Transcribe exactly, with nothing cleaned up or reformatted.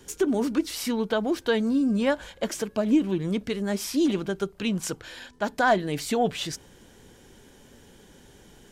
Это может быть в силу того, что они не экстраполировали, не переносили вот этот принцип тотальной, всеобщей